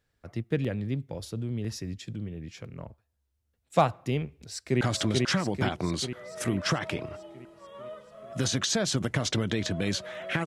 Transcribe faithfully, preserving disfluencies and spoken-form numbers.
per gli anni d'imposta duemilasedici duemiladiciannove. Infatti, scrive customers' scri- travel scri- patterns scri- through tracking. The success of the customer database has